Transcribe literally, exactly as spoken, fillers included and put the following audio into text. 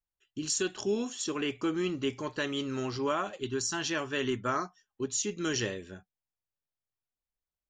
Il se trouve sur les communes des Contamines-Montjoie et de Saint-Gervais-les-Bains, au-dessus de Megève.